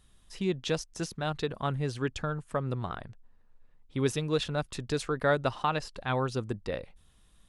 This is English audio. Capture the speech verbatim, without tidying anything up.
he had just dismounted on his return from the mine. He was English enough to disregard the hottest hours of the day.